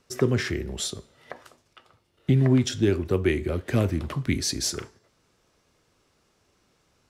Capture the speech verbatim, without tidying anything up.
the Machenus, in which the rutabaga cut into pieces